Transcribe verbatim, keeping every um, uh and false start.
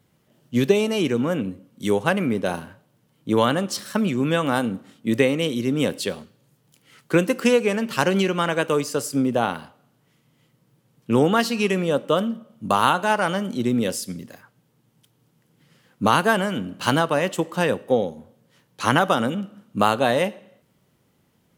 유대인의 이름은 요한입니다. 요한은 참 유명한 유대인의 이름이었죠. 그런데 그에게는 다른 이름 하나가 더 있었습니다. 로마식 이름이었던 마가라는 이름이었습니다. 마가는 바나바의 조카였고 바나바는 마가의